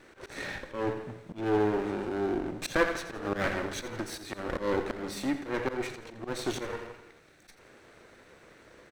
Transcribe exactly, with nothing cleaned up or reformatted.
przed rozmawianiem, przed decyzją o komisji pojawiały się takie głosy, że